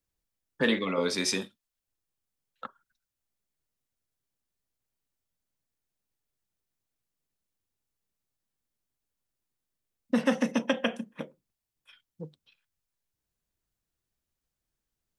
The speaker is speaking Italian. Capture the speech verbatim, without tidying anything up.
Pericolosi, sì.